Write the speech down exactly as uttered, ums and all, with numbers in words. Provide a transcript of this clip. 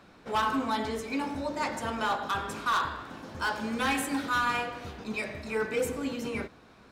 Walking lunges, you're gonna hold that dumbbell on top, up nice and high, and you're, you're basically using your